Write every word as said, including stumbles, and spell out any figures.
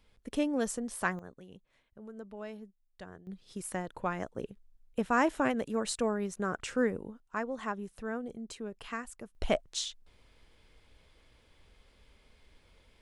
The king listened silently, and when the boy had done, he said quietly, "If I find that your story is not true, I will have you thrown into a cask of pitch."